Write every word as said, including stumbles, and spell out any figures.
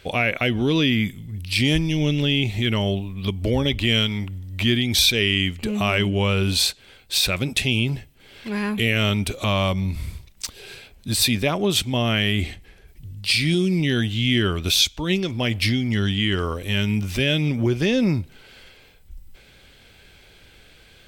I, I really genuinely, you know, the born again, getting saved, mm-hmm. I was seventeen. Wow. And um, see, that was my junior year, the spring of my junior year. And then within